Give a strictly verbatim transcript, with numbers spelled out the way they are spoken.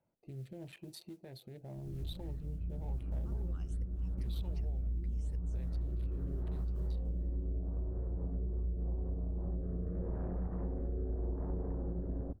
鼎正十七在隋唐于宋金之后衰落，于宋末在金学又变坚强。